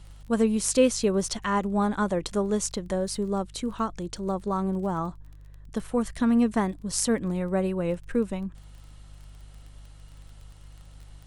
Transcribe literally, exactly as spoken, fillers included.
Whether Eustacia was to add one other to the list of those who loved too hotly to love long and well, the forthcoming event was certainly a ready way of proving.